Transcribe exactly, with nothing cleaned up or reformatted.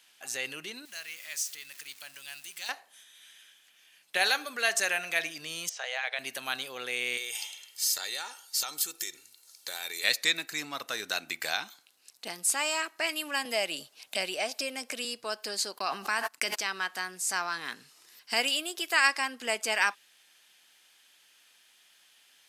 Zainuddin dari S D Negeri Bandungan tiga. Dalam pembelajaran kali ini saya akan ditemani oleh saya Samsudin dari S D Negeri Martayudan tiga. Dan saya Penny Wulandari dari S D Negeri Podosoko empat, Kecamatan Sawangan. Hari ini kita akan belajar apa?